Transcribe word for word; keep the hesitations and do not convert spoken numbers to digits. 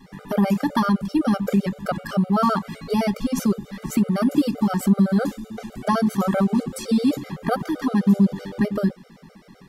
อะไรก็ตามที่มาเปรียบกับคำว่าแย่ที่สุดสิ่งนั้นดีกว่าเสมอด้านสรวุฒิชี้รัฐธรรมนูญไม่เปิด